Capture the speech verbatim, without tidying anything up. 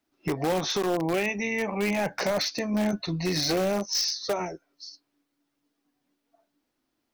He was already reaccustomed to desert silence.